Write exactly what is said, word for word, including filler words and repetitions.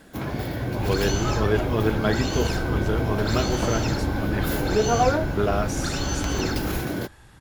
O del, o del, o del maguito, o del, o del mago Frank, su conejo, Blas.